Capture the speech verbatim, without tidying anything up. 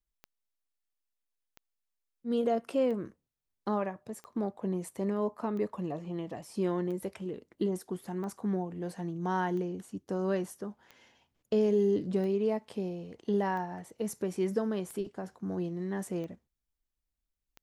Mira que ahora, pues como con este nuevo cambio con las generaciones, de que le- les gustan más como los animales y todo esto, el, yo diría que las especies domésticas, como vienen a ser